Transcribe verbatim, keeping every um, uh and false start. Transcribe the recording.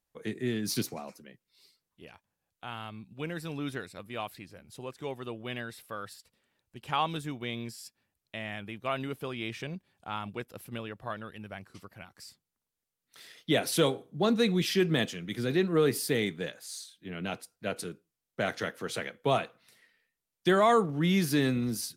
it, it's just wild to me. Yeah. Um, winners and losers of the offseason. So let's go over the winners first. The Kalamazoo Wings, and they've got a new affiliation um, with a familiar partner in the Vancouver Canucks. Yeah. So one thing we should mention, because I didn't really say this, you know, not, not to backtrack for a second, but there are reasons